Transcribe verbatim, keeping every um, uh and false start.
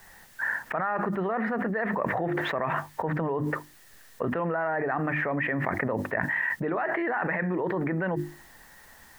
فانا كنت صغير في سته ابتدائي فخفت بصراحه، خفت من القطه. قلت لهم لا لا يا جدعان مشروع مش هينفع كده وبتاع. دلوقتي لا بحب القطط جدا و...